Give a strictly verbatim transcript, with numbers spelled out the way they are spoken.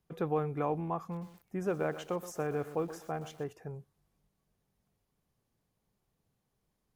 Leute wollen glauben machen, dieser Werkstoff sei der Volksfeind schlechthin.